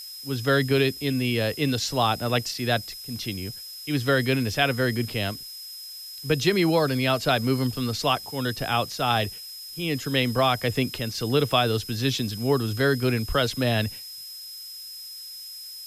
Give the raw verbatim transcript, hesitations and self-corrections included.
was very good at, in the uh, in the slot, and I'd like to see that continue. He was very good and has had a very good camp. But Jimmy Ward on the outside, moving from the slot corner to outside, he and Tremaine Brock, I think, can solidify those positions. And Ward was very good in press man.